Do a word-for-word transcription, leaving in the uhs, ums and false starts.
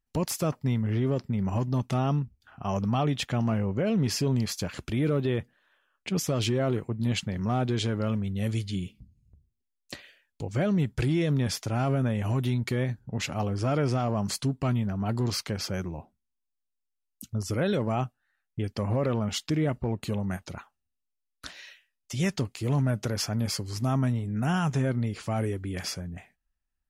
podstatným životným hodnotám a od malička majú veľmi silný vzťah k prírode, čo sa žiaľ u dnešnej mládeže veľmi nevidí. Po veľmi príjemne strávenej hodinke už ale zarezávam v stúpaní na magurské sedlo. Z Reľova je to hore len štyri a pol kilometra. Tieto kilometre sa nesú v znamení nádherných farieb jesene.